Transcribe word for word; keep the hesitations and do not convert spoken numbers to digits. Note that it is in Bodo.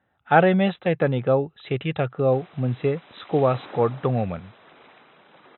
आरएमएस टाइटानिकआव सेथि थाखोआव मोनसे स्क्वाश क'र्ट दङमोन।